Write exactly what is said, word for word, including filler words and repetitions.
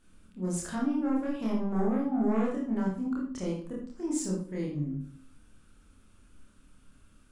was coming over him more and more that nothing could take the place of freedom.